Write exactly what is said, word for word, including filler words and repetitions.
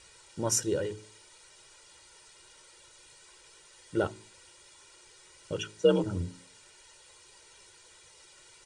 مصري أيوة. لا. هو شخصية مهمة.